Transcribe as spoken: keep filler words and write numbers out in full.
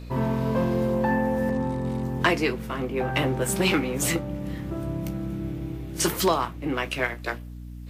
I do find you endlessly amusing. It's a flaw in my character.